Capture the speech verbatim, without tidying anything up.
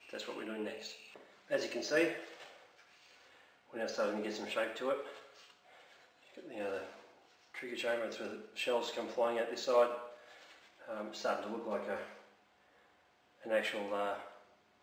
That's what we're doing next. As you can see, we're now starting to get some shape to it. You know, the trigger chamber, that's where the shells come flying out this side. Um, starting to look like a, an actual uh,